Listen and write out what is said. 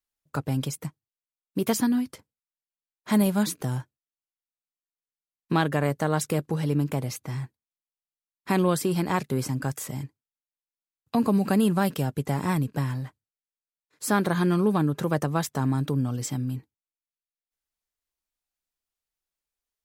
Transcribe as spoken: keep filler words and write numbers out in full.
takapenkistä. Mitä sanoit? Hän ei vastaa. Margareta laskee puhelimen kädestään. Hän luo siihen ärtyisen katseen. Onko muka niin vaikeaa pitää ääni päällä? Sandrahan on luvannut ruveta vastaamaan tunnollisemmin.